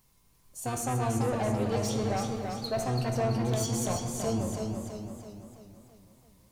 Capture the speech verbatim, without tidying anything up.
cinq cent vingt-deux avenue d'Aix-les-Bains, soixante-quatorze mille six cents, Seine.